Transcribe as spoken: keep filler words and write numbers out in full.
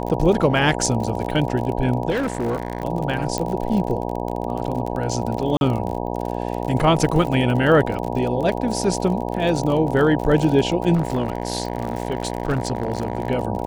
The political maxims of the country depend, therefore, on the mass of the people, not on the president alone. And consequently, in America, the elective system has no very prejudicial influence on the fixed principles of the government.